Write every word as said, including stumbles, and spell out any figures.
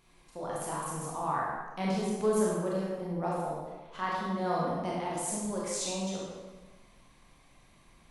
assassins are, and his bosom would have been ruffled had he known that at a simple exchange of